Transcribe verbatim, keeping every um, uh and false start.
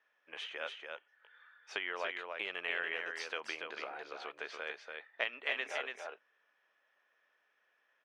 yet. yet. So you're so like you're like in an area, in an area that's, still, that's being still being designed. That's what they say. They say. And and got it's and it, it's.